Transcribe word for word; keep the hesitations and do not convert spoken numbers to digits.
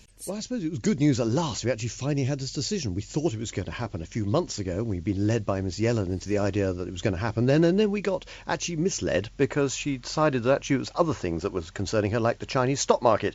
Well, I suppose it was good news at last. We actually finally had this decision. We thought it was going to happen a few months ago. We'd been led by Miss Yellen into the idea that it was going to happen then, and then we got actually misled because she decided that actually it was other things that was concerning her, like the Chinese stock market.